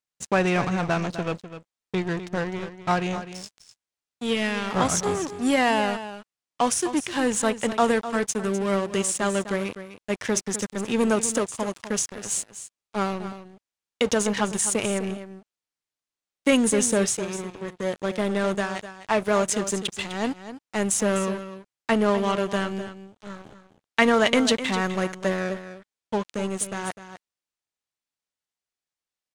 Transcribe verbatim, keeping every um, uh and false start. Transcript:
That's why they don't have that much of a bigger target audience. Yeah. Also, audience. yeah. Also because, like, in other parts of the world, they celebrate, like, Christmas differently, even though it's still called Christmas. Um, it doesn't have the same things associated with it. Like, I know that I have relatives in Japan, and so I know a lot of them. Um, I know that in Japan, like, their whole thing is that